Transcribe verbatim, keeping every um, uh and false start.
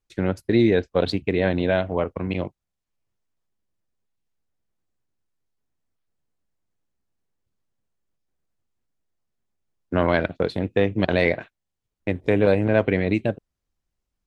que unos trivias, por si quería venir a jugar conmigo. No, bueno, pues entonces me alegra. Entonces le voy a decir la primerita.